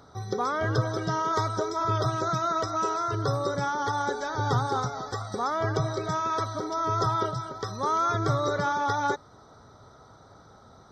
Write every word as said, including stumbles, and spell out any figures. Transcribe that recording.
बाणु lakh माळवानो Raja, बाणु lakh माळवानो Raja.